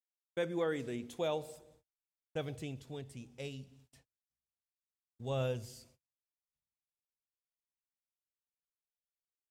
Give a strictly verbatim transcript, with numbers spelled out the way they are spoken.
February the twelfth, seventeen twenty-eight was